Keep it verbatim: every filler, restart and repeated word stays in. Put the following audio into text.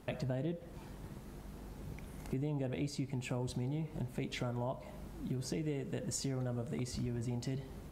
activated. If you then go to E C U controls menu and feature unlock, you'll see there that the serial number of the E C U is entered.